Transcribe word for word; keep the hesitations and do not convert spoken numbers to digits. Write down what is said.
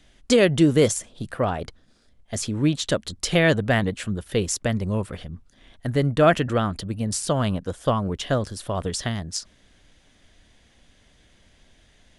"Dare do this!" he cried, as he reached up to tear the bandage from the face bending over him, and then darted round to begin sawing at the thong which held his father's hands.